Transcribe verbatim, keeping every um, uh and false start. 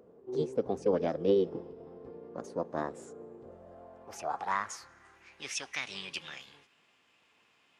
Conquista com seu olhar meigo, com a sua paz, o seu abraço e o seu carinho de mãe.